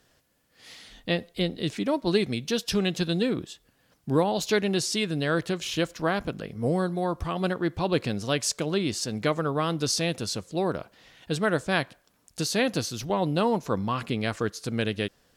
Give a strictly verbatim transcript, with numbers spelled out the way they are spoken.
And, and if you don't believe me, just tune into the news. We're all starting to see the narrative shift rapidly. More and more prominent Republicans like Scalise and Governor Ron DeSantis of Florida. As a matter of fact, DeSantis is well known for mocking efforts to mitigate.